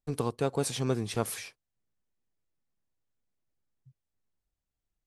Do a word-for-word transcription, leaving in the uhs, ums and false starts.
تغطيها كويس عشان ما تنشفش.